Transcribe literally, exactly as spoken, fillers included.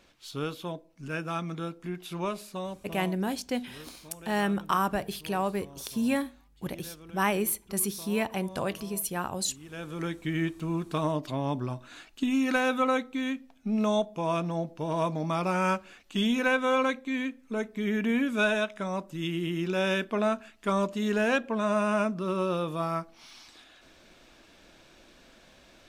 gerne möchte. Ähm, aber ich glaube hier, oder ich weiß, dass ich hier ein deutliches Ja ausspreche. Non pas, non pas, mon marin, qui lève le cul, le cul du verre quand il est plein, quand il est plein de vin.